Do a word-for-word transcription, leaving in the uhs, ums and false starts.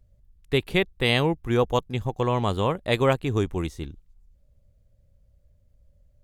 তেখেত তেওঁৰ প্ৰিয় পত্নীসকলৰ মাজৰ এগৰাকী হৈ পৰিছিল।